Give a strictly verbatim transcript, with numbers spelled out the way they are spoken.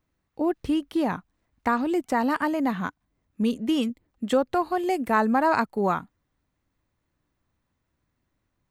ᱳ ᱴᱷᱤᱠ ᱜᱮᱭᱟ ᱛᱟᱦᱞᱮ ᱪᱟᱞᱟᱜ ᱟᱞᱮ ᱱᱟᱦᱟᱜ ᱾ᱢᱤᱫ ᱫᱤᱱ ᱡᱚᱛᱚ ᱦᱚᱲ ᱞᱮ ᱜᱟᱞᱢᱟᱨᱟᱣ ᱟᱠᱚᱣᱟ ᱾